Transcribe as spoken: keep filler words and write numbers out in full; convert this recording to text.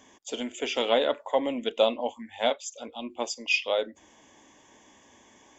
Zu den Fischereiabkommen wird dann auch im Herbst ein Anpassungsschreiben